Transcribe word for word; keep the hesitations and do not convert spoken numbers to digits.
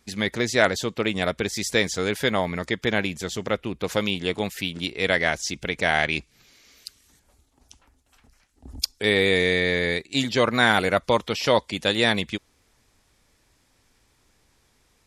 Ecclesiale sottolinea la persistenza del fenomeno che penalizza soprattutto famiglie con figli e ragazzi precari. Eh, il Giornale, rapporto shock, italiani più